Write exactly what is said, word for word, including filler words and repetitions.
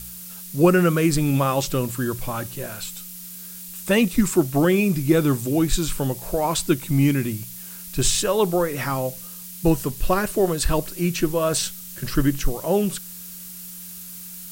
What an amazing milestone for your podcast. Thank you for bringing together voices from across the community to celebrate how both the platform has helped each of us contribute to our own